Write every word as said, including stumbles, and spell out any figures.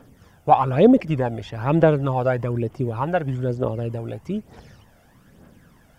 و علائمی که دیده میشه هم در نهادهای دولتی و هم در بیرون از نهادهای دولتی